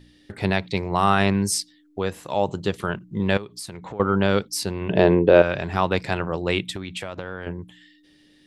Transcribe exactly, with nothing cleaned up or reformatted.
connecting lines with all the different notes and quarter notes and and uh, and how they kind of relate to each other. And